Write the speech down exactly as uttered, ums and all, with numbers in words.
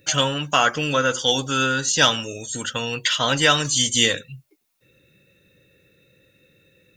称把中国的投资项目俗称长江基金。